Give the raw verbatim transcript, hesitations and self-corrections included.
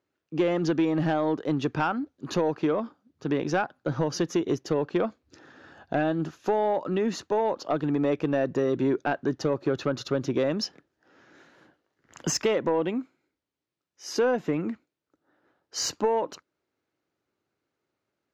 games are being held in Japan, Tokyo to be exact. The host city is Tokyo. And four new sports are going to be making their debut at the Tokyo twenty twenty Games. Skateboarding, surfing, sport